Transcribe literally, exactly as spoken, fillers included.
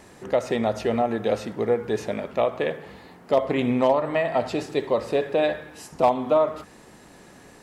Casei Naționale de Asigurări de Sănătate ca prin norme aceste corsete standard